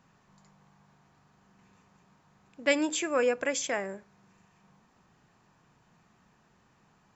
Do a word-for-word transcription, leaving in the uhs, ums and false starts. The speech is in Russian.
да ничего я прощаю